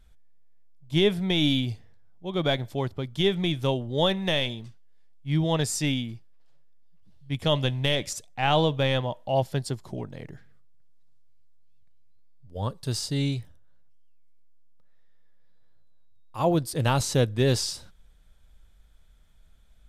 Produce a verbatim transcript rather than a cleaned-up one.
Give me, we'll go back and forth, but give me the one name you want to see become the next Alabama offensive coordinator. Want to see? I would, and I said this